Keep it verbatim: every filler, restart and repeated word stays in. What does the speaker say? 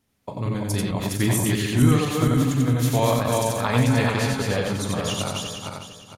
und sehen oft wesentlich höhere Vergütungen vor als der einheitliche Bewertungsmaßstab.